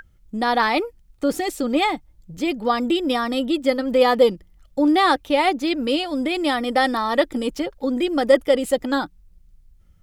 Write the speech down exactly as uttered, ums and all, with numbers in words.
नारायण, तुसें सुनेआ ऐ जे गुआंढी ञ्याणे गी जनम देआ दे न? उ'न्नै आखेआ ऐ जे में उं'दे ञ्याणे दा नांऽ रक्खने च उं'दी मदद करी सकनां।